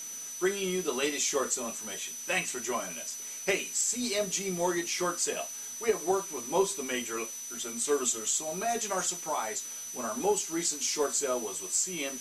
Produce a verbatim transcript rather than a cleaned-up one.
bringing you the latest short sale information. Thanks for joining us. Hey, C M G Mortgage Short Sale. We have worked with most of the major lenders and servicers, so imagine our surprise when our most recent short sale was with C M G.